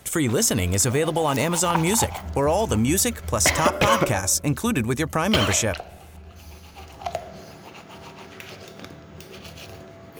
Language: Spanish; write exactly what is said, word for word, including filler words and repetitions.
Free listening is available on Amazon Music for all the music plus top podcasts included with your Prime membership.